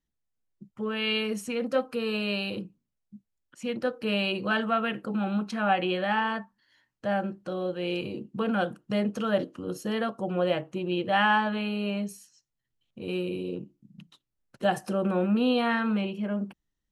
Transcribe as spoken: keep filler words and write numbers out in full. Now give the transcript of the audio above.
Pues siento que siento que igual va a haber como mucha variedad, tanto de, bueno, dentro del crucero como de actividades, eh, gastronomía, me dijeron